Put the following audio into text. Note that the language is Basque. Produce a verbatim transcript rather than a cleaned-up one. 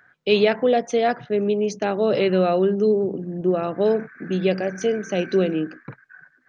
Eiakulatzeak feministago edo ahaldunduago bilakatzen zaituenik.